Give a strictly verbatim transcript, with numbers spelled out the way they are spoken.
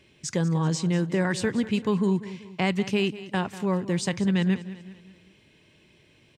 gun laws. You know, there are certainly people who advocate uh, for their Second Amendment